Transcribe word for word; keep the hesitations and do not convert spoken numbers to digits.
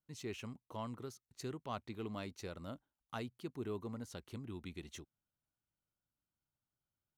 ശേഷം കോൺഗ്രസ് ചെറുപാർട്ടികളുമായി ചേർന്ന് ഐക്യ പുരോഗമന സഖ്യം രൂപീകരിച്ചു.